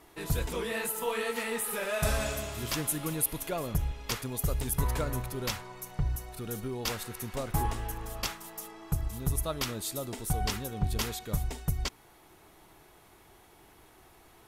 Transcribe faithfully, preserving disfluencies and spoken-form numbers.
że to jest twoje miejsce. Już więcej go nie spotkałem po tym ostatnim spotkaniu, które, które było właśnie w tym parku. Nie zostawił nawet śladu po sobie, nie wiem gdzie mieszka.